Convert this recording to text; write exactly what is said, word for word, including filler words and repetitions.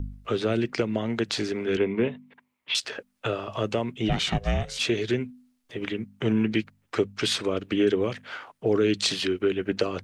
Özellikle manga çizimlerinde işte e, adam yaşadığı şehrin ne bileyim ünlü bir köprüsü var, bir yeri var. Orayı çiziyor böyle bir dağ